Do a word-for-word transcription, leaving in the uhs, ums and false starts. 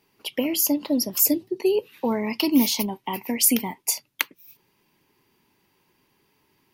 which bears symptoms of sympathy or recognition of adverse event.